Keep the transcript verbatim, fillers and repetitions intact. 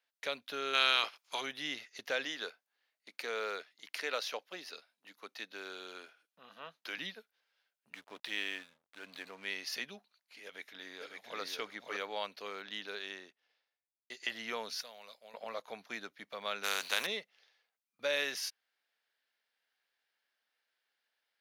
Quand euh, Rudy est à Lille et qu'il crée la surprise du côté de, mm-hmm. de Lille, du côté d'un dénommé Seydou, qui avec les, avec les relations qu'il peut y avoir entre Lille et, et, et Lyon, ça on l'a, on, on l'a compris depuis pas mal d'années, ben